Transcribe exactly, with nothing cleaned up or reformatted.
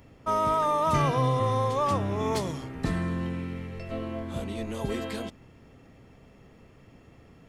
Oh, honey, you know we've come